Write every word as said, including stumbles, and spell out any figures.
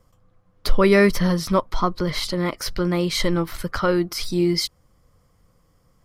Toyota has not published an explanation of the codes used.